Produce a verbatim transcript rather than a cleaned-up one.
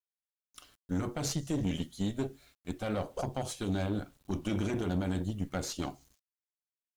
L'opacité du liquide est alors proportionnelle au degré de la maladie du patient.